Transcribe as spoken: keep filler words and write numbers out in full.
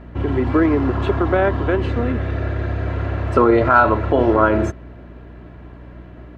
Gonna be bringing the chipper back eventually. So we have a pull line